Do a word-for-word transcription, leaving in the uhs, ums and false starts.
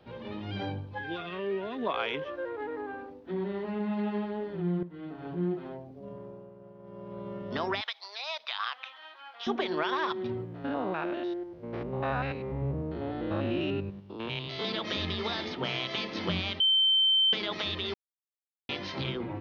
Well, all right. No rabbit in there, Doc. You've been robbed. Little baby loves rabbits, rabbits. Little baby wants to.